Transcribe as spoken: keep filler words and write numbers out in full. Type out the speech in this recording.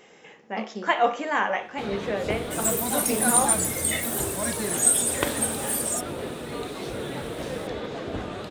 like quite okay lah, like quite neutral. Then after Jun Hao.